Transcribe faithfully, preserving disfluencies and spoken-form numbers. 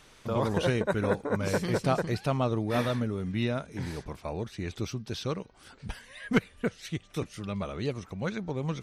No, no lo sé, pero me, esta, esta madrugada me lo envía y digo, por favor, si esto es un tesoro, pero si esto es una maravilla, pues como ese podemos